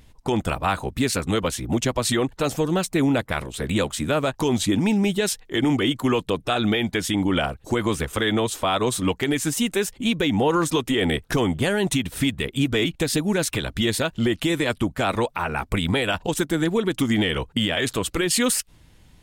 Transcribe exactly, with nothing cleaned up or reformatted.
Con trabajo, piezas nuevas y mucha pasión, transformaste una carrocería oxidada con cien mil millas en un vehículo totalmente singular. Juegos de frenos, faros, lo que necesites, eBay Motors lo tiene. Con Guaranteed Fit de eBay, te aseguras que la pieza le quede a tu carro a la primera o se te devuelve tu dinero. Y a estos precios,